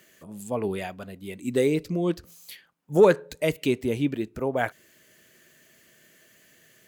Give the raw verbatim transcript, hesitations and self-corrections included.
valójában egy ilyen idejét múlt. Volt egy-két ilyen hibrid próbák,